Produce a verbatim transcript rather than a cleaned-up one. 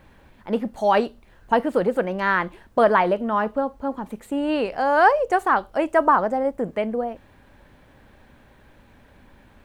อันนี้คือ point point คือสวยที่สุดในงานเปิดไหล่เล็กน้อยเพื่อเพิ่มความเซ็กซี่เอ้ยเจ้าสาวเอ้ยเจ้าบ่าวก็จะได้ตื่นเต้นด้วย